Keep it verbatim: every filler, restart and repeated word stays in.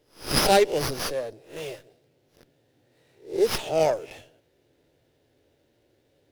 disciples and said, man, it's hard.